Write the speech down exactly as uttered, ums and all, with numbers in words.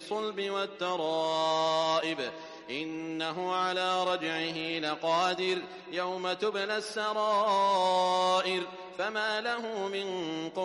الصلب والترائب إنه على رجعه لقادر يوم تبلى السرائر فما له من